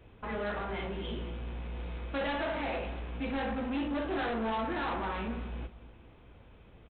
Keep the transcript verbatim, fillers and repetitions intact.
popular on the N D E. But that's okay, because when we looked at our longer outline,